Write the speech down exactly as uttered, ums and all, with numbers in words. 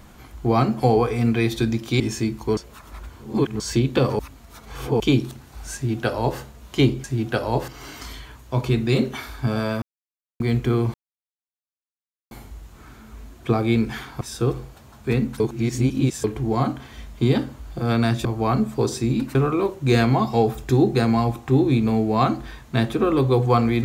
one over n raised to the k is equal to theta of k, theta of k, theta of. Okay, then uh, I'm going to plug in. So when c is equal to one, here uh, natural one for c, natural log gamma of two, gamma of two we know one, natural log of one we know